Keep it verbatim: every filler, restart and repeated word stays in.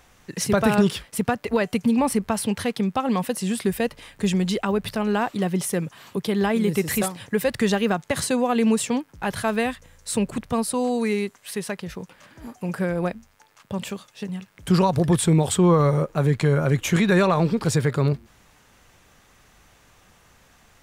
C'est pas, pas technique. C'est pas ouais, techniquement, c'est pas son trait qui me parle, mais en fait, c'est juste le fait que je me dis ah ouais putain là, il avait le seum. Ok, là, il mais était triste. Ça. Le fait que j'arrive à percevoir l'émotion à travers son coup de pinceau, et c'est ça qui est chaud. Donc euh, ouais, peinture, génial. Toujours à propos de ce morceau euh, avec euh, avec Turi, d'ailleurs, la rencontre, elle s'est fait comment?